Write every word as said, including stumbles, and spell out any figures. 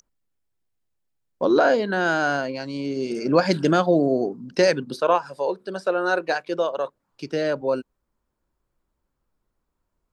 والله انا يعني الواحد دماغه تعبت بصراحة، فقلت مثلا ارجع كده اقرا كتاب ولا